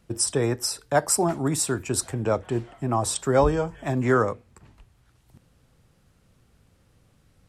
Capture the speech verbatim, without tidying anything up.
It states, excellent research is conducted in Australia and Europe.